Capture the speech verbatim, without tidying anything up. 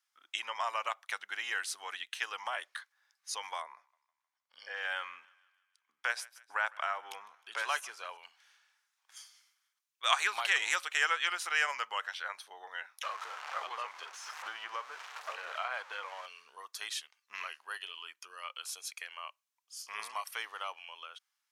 inom alla rapkategorier så var det ju Killer Mike som vann. Mm. Um, best rap album. Did best... you like his album? Ja, helt okej, okay, helt okej. Okay. Jag, jag lyssnade igenom det bara kanske en, två gånger. Okay, I loved this. Did you love it? Okay. Yeah, I had that on rotation, mm. like regularly throughout uh, since it came out. So mm. It was my favorite album on last.